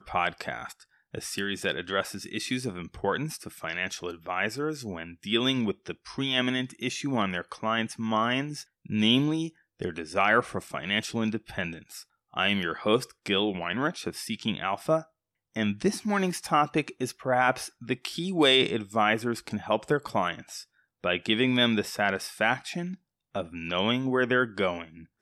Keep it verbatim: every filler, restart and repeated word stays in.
Podcast, a series that addresses issues of importance to financial advisors when dealing with the preeminent issue on their clients' minds, namely their desire for financial independence. I am your host, Gil Weinrich of Seeking Alpha, and this morning's topic is perhaps the key way advisors can help their clients by giving them the satisfaction of knowing where they're going.